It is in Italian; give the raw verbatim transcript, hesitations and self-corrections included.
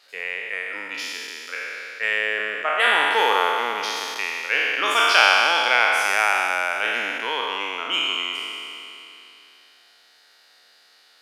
che è l'undici settembre. Eh, parliamo ancora dell'undici settembre, lo facciamo grazie all'aiuto di un amico di